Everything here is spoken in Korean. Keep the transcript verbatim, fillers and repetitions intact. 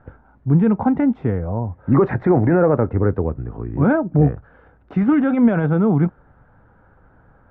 문제는 콘텐츠예요. 이거 자체가 우리나라가 다 개발했다고 하던데 거의. 왜? 뭐 네. 기술적인 면에서는 우리